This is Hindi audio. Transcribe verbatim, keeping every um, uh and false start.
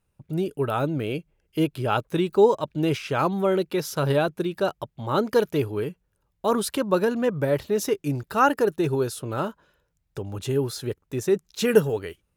अपनी उड़ान में एक यात्री को अपने श्याम वर्ण के सहयात्री का अपमान करते हुए और उसके बगल में बैठने से इनकार करते हुए सुना तो मुझे उस व्यक्ति से चिढ़ हो गई।